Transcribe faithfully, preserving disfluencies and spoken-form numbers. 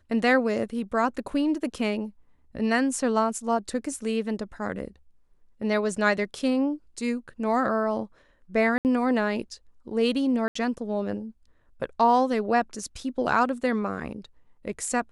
And therewith he brought the queen to the king, and then Sir Launcelot took his leave and departed. And there was neither king, duke, nor earl, baron nor knight, lady nor gentlewoman, but all they wept as people out of their mind, except